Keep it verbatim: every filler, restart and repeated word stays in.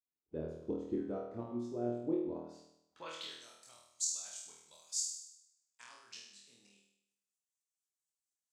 That's plushcare.com slash weight loss. Plushcare.com slash weight loss. Allergens in the